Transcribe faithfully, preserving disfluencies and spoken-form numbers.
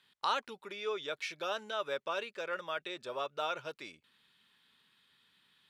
આ ટુકડીઓ યક્ષગાનના વેપારીકરણ માટે જવાબદાર હતી.